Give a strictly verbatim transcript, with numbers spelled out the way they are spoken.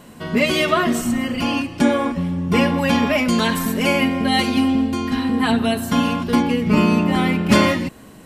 Me lleva al cerrito, devuelve maceta y un calabacito y que diga y que